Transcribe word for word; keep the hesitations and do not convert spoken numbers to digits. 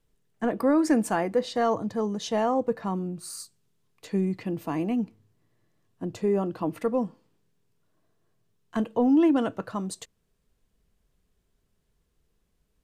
And it grows inside the shell until the shell becomes too confining and too uncomfortable. And only when it becomes too